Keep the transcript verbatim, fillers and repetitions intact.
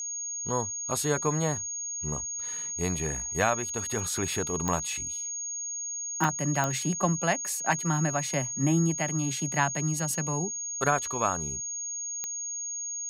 No, asi jako mě. No, jenže já bych to chtěl slyšet od mladších. A ten další komplex, ať máme vaše nejniternější trápení za sebou? Ráčkování.